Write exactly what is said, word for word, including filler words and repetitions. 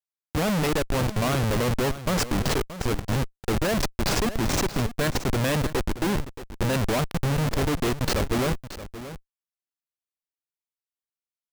One made up one's mind that one's work must be certain for the minute. The rest was simply sitting fast to the man to take the food, and then watching him until they gave himself away.